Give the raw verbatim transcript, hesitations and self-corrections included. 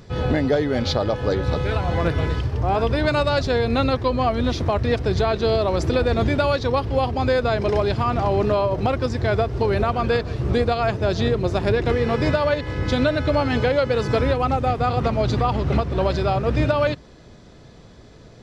مهنګای و ان شاء الله خدای خاطر د دې بنا دا چې نن کوم وینش پارټي احتجاج راوستل د ندی دا چې وخت وخت باندې د ایمل ولی خان او مرکزی قیادت په وینا باندې د دغه احتجاجي مظاهره کوي نو دی دا وایي چې نن کوم مهنګای او بیروزګاری ونه دا دغه د موجوده حکومت لوجدا نو دی دا وایي